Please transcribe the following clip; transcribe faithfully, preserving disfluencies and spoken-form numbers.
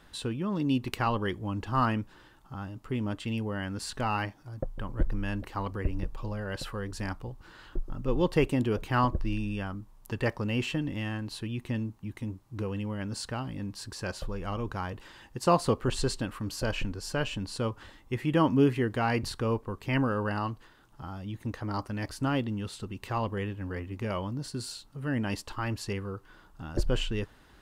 So you only need to calibrate one time, uh, pretty much anywhere in the sky. I don't recommend calibrating at Polaris, for example, uh, but we'll take into account the um, the declination, and so you can you can go anywhere in the sky and successfully auto guide. It's also persistent from session to session, so if you don't move your guide scope or camera around, uh, you can come out the next night and you'll still be calibrated and ready to go. And this is a very nice time saver, uh, especially if